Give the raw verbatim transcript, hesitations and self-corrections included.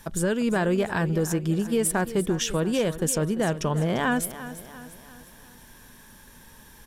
ابزاری برای اندازه‌گیری سطح دشواری اقتصادی در جامعه است